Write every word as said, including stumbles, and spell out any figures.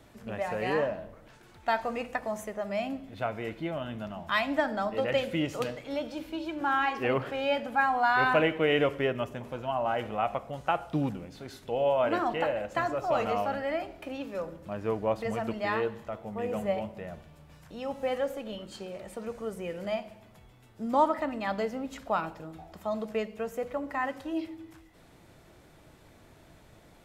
Em B H. Aí é... Tá comigo, tá com você também? Já veio aqui ou ainda não? Ainda não. Ele é tem... difícil, né? Ele é difícil demais. Eu... Pedro, vai lá. Eu falei com ele, ô Pedro, nós temos que fazer uma live lá pra contar tudo, a sua história, não, que tá, é tá sensacional. Doido, a história dele é incrível. Mas eu gosto Empresa muito familiar. do Pedro, tá comigo pois há um é. bom tempo. E o Pedro é o seguinte, sobre o Cruzeiro, né? Nova caminhada, dois mil e vinte e quatro. Tô falando do Pedro pra você porque é um cara que...